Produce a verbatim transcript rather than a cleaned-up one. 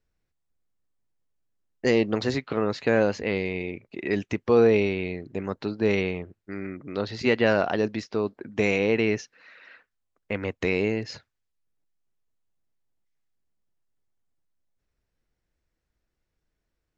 Eh, no sé si conozcas eh, el tipo de, de motos de, mm, no sé si haya, hayas visto D Rs, M Ts.